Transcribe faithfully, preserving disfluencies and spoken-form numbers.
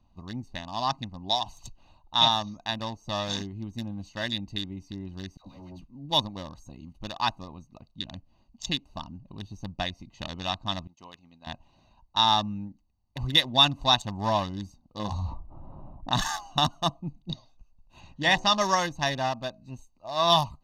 The Rings fan. I like him from Lost. Um, and also, he was in an Australian T V series recently, which wasn't well received, but I thought it was, like, you know, cheap fun. It was just a basic show, but I kind of enjoyed him in that. Um, if we get one flash of Rose, ugh. Yes, I'm a Rose hater, but just, oh,